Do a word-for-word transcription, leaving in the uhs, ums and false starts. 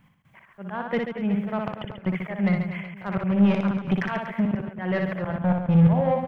Odată ce Ministerul Afacerilor Externe a României a ridicat semnul de alertă la două mii nouă,